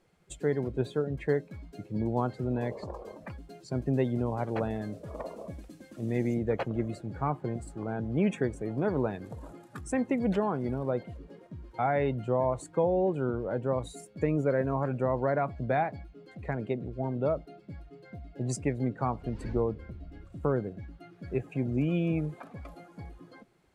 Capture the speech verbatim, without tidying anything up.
frustrated with a certain trick, you can move on to the next, something that you know how to land, and maybe that can give you some confidence to land new tricks that you've never landed. Same thing with drawing, you know, like I draw skulls or I draw things that I know how to draw right off the bat to kind of get me warmed up. It just gives me confidence to go further. If you leave